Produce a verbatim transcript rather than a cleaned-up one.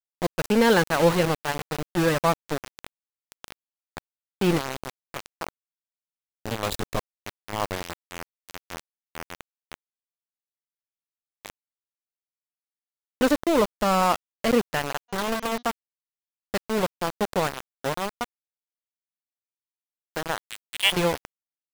Mutta sinällänsä ohjelmapäivän työ ja vastuu siinä on. Millaisia haaveita? No se kuulostaa erittäin läsnäolevalta. Se kuulostaa koko ajan puolelta. Jo